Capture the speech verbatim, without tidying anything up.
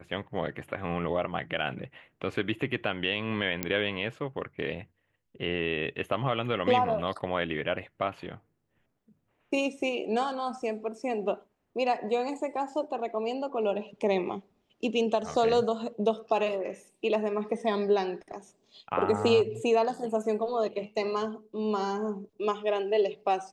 sensación como de que estás en un lugar más grande. Entonces, viste que también me vendría bien eso porque eh, estamos hablando de lo mismo, Claro, ¿no? Como de liberar espacio. sí, sí, no, no, cien por ciento. Mira, yo en ese caso te recomiendo colores crema y pintar solo Ok. dos, dos paredes y las demás que sean blancas, porque Ah, sí, sí da la sensación como de que esté más, más, más grande el espacio.